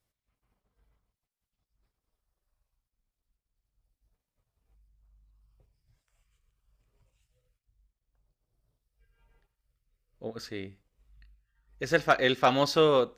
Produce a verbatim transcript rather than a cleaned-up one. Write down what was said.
Oh, sí. Es el, fa- el famoso